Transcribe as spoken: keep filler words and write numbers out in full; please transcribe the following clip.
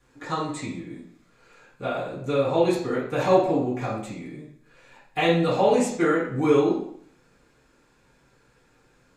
come to you. Uh, the Holy Spirit, the Helper, will come to you, and the Holy Spirit will